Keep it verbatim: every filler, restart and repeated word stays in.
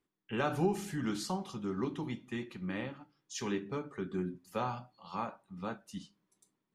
Lavaux fut le centre de l'autorité khmère sur les peuples de Dvaravati.